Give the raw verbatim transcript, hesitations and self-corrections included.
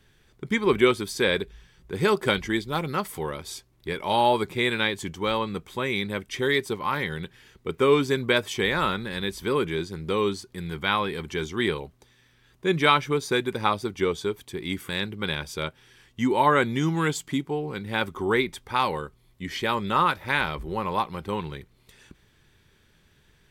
The people of Joseph said, "The hill country is not enough for us. Yet all the Canaanites who dwell in the plain have chariots of iron, but those in Beth-shean and its villages, and those in the valley of Jezreel." Then Joshua said to the house of Joseph, to Ephraim and Manasseh, "You are a numerous people and have great power. You shall not have one allotment only,